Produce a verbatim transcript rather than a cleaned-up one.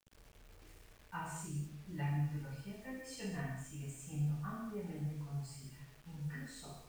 Así, la mitología tradicional sigue siendo ampliamente conocida, incluso